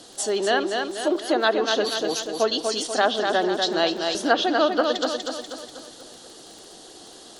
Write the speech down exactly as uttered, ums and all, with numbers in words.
Funkcjonariusze służb Policji, Straży Granicznej z naszego do, do, do,